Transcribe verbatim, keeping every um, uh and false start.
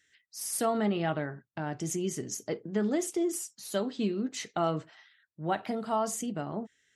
so many other uh, diseases. The list is so huge of what can cause SIBO.